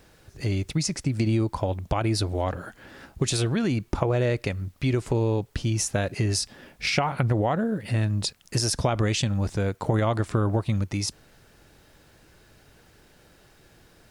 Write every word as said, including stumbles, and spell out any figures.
a three sixty video called Bodies of Water, which is a really poetic and beautiful piece that is shot underwater and is this collaboration with a choreographer working with these